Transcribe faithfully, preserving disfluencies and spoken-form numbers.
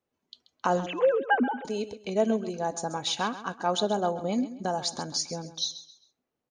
El Dip eren obligats a marxar a causa de l'augment de les tensions.